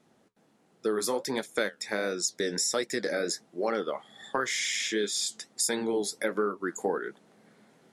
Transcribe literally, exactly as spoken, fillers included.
The resulting effect has been cited as one of the harshest singles ever recorded.